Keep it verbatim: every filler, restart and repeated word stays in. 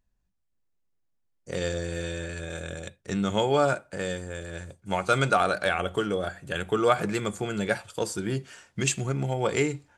آه ان هو آه معتمد على على كل واحد، يعني كل واحد ليه مفهوم النجاح الخاص بيه. مش مهم هو ايه،